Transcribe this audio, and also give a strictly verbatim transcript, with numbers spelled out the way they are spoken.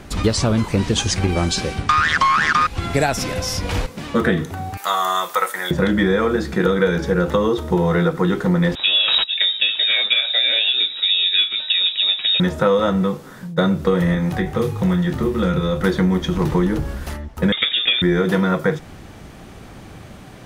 Ya saben, gente, suscríbanse. Gracias. Ok, uh, para finalizar el video les quiero agradecer a todos por el apoyo que me han estado dando, tanto en TikTok como en YouTube. La verdad aprecio mucho su apoyo. En el video ya me da pereza